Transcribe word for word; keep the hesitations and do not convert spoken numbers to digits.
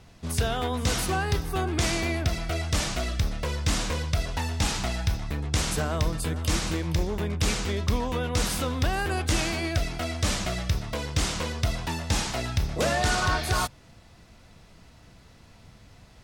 Sounds that's right for me. Down to keep me moving, keep me grooving with some energy. Well, I talk